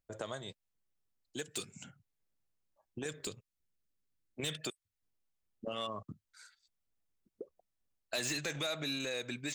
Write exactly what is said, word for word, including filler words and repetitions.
ثمانية. ليبتون. ليبتون. نبتون. اه. ازيدك بقى بال... بالبلاي